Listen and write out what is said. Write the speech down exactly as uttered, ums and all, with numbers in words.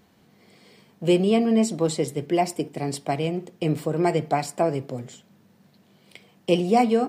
Venia en unes bosses de plàstic transparent en forma de pasta o de pols. El iaio